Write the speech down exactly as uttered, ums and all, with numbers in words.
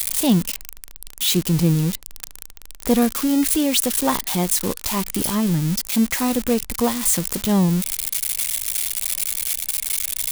Think, she continued, that our queen fears the Flatheads will attack the island and try to break the glass of the dome.